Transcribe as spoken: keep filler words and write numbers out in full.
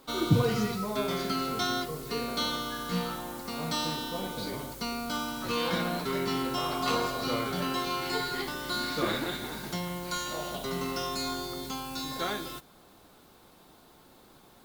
Who plays his marvellous instrument? I'm still Sorry. Sorry. Don't.